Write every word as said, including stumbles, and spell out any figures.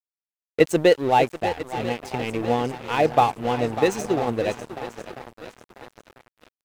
It's a bit like that. It's in nineteen ninety-one. I bought one, and this is the one that I